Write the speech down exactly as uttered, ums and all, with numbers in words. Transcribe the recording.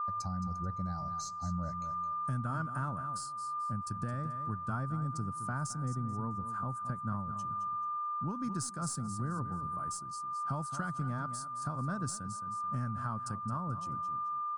Time with Rick and Alex. I'm Rick. And I'm Alex. And today, we're diving into the fascinating world of health technology. We'll be discussing wearable devices, health tracking apps, telemedicine, and how technology